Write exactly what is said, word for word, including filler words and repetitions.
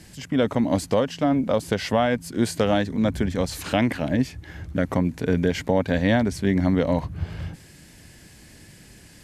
Die Spieler kommen aus Deutschland, aus der Schweiz, Österreich und natürlich aus Frankreich. Da kommt äh, der Sport her. Deswegen haben wir auch